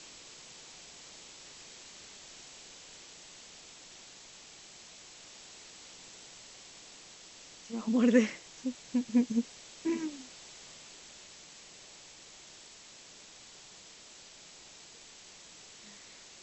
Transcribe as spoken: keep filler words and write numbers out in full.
Se va a morder.